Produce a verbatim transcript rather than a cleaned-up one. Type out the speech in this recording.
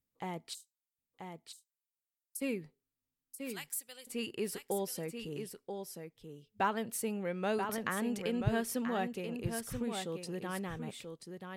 edge, edge. Two. Two. Flexibility is Flexibility also key. Is also key. Balancing remote Balancing and in-person working, in is crucial to the dynamic.